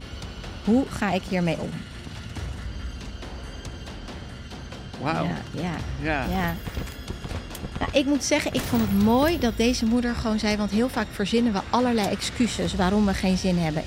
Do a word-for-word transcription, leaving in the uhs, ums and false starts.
Hoe ga ik hiermee om? Wauw. Ja, ja, ja. ja. Nou, ik moet zeggen, ik vond het mooi dat deze moeder gewoon zei... want heel vaak verzinnen we allerlei excuses waarom we geen zin hebben